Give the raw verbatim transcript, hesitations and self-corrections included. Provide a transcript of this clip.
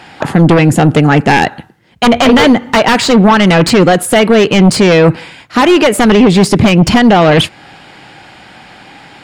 from doing something like that? And and then I actually want to know too, let's segue into, how do you get somebody who's used to paying ten dollars